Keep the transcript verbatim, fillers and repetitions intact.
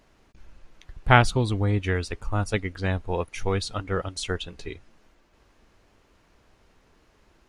Pascal's wager is a classic example of choice under uncertainty.